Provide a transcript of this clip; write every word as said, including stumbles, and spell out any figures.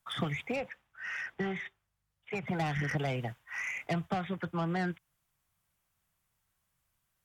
gesolliciteerd. Dus veertien dagen geleden. En pas op het moment